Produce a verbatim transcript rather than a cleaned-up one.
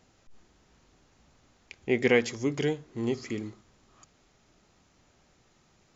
играть в игры не фильм